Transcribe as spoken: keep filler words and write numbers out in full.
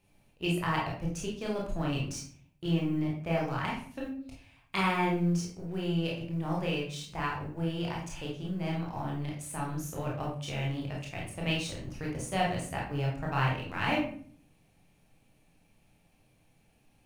is at a particular point in their life, and we acknowledge that we are taking them on some sort of journey of transformation through the service that we are providing, right?